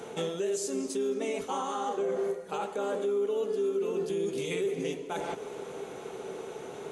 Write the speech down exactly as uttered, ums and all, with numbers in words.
Listen to me holler, cock-a-doodle-doodle-doo, give me back